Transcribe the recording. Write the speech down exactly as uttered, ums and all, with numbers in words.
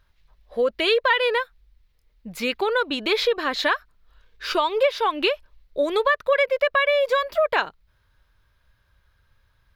হতেই পারে না! যে কোনো বিদেশী ভাষা সঙ্গে সঙ্গে অনুবাদ করে দিতে পারে এই যন্ত্রটা?